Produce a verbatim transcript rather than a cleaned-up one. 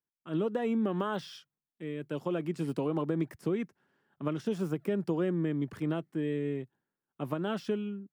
אני לא יודע אם ממש, אתה יכול להגיד שזה תורם הרבה מקצועית, אבל אני חושב שזה כן תורם מבחינת הבנה של